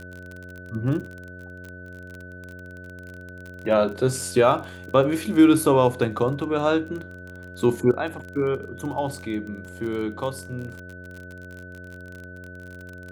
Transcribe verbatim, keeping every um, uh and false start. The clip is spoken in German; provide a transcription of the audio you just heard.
Mhm. Ja, das ja. Weil wie viel würdest du aber auf dein Konto behalten? So für einfach für zum Ausgeben, für Kosten